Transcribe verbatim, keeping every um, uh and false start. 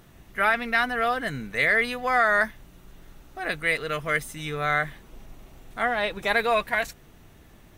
driving down the road, and there you were. What a great little horsey you are. Alright, we gotta go, Cars.